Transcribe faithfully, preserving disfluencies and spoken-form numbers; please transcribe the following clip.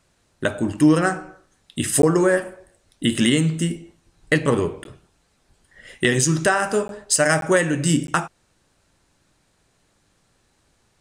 la cultura, i follower, i clienti e il prodotto. Il risultato sarà quello di